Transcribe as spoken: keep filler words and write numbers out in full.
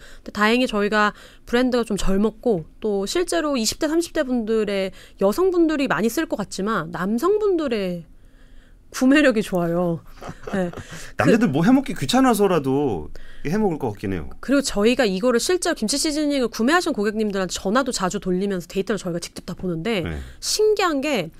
근데 다행히 저희가 브랜드가 좀 젊었고 또 실제로 이십 대 삼십 대 분들의 여성분들이 많이 쓸 것 같지만 남성분들의 구매력이 좋아요. 네. 남자들 그, 뭐 해먹기 귀찮아서라도 해먹을 것 같긴 해요. 그리고 저희가 이거를 실제로 김치 시즈닝을 구매하신 고객님들한테 전화도 자주 돌리면서 데이터를 저희가 직접 다 보는데 네. 신기한 게